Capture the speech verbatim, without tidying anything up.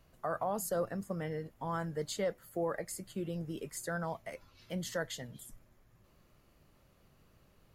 are also implemented on the chip for executing the external instructions.